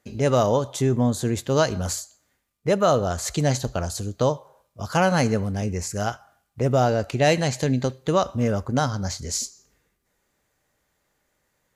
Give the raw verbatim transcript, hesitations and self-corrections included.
レバーを注文する人がいます。レバーが好きな人からするとわからないでもないですが、レバーが嫌いな人にとっては迷惑な話です。